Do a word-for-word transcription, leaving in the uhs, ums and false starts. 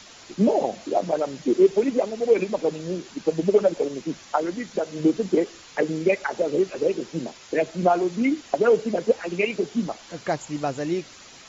Non, là, madame, et police, il y a un moment où il y a un moment où il y a un moment où alors dit, la bibliothèque, elle y a à travers le climat. La climat, elle dit, avec le climat, elle y a le climat. Kasi Bazali,